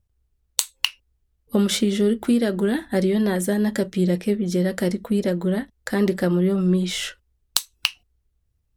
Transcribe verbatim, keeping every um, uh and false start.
Omushaija orikwiragura ariyo naazaana akapiira k'ebigyere akarikwiragura kandi kamuri omu maisho.